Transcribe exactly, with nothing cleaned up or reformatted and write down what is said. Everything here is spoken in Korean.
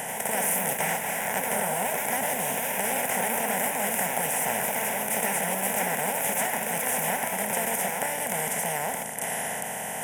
그렇습니다. 앞으로 나란히 다른 테마로 머리 감고 있어요. 제가 재밌는 테마로 기차 앞을 치면 오른쪽으로 재빨리 모여주세요.